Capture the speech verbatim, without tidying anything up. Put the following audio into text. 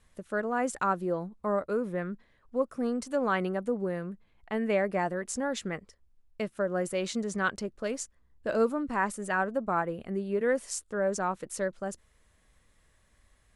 The fertilized ovule, or ovum, will cling to the lining of the womb and there gather its nourishment. If fertilization does not take place, the ovum passes out of the body and the uterus throws off its surplus